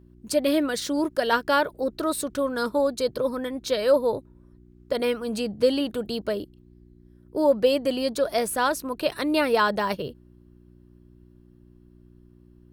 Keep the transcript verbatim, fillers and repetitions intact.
जॾहिं मशहूरु कलाकारु ओतिरो सुठो न हो जेतिरो हुननि चयो हो, तॾहिं मुंहिंजी दिल ई टुटी पेई। उहो बेदिलीअ जो अहिसासु मूंखे अञा यादि आहे।